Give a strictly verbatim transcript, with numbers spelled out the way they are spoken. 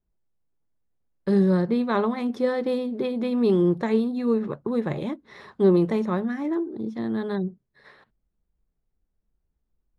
Ừ, đi vào Long An chơi đi, đi đi miền Tây vui vui vẻ, người miền Tây thoải mái lắm cho nên là